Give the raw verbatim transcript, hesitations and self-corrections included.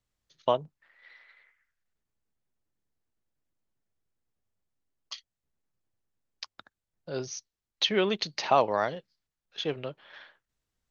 fun. It's too early to tell, right? Actually, I have no.